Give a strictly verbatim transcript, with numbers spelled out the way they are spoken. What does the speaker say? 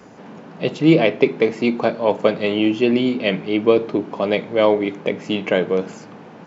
actually I take taxi quite often and usually am able to connect well with taxi drivers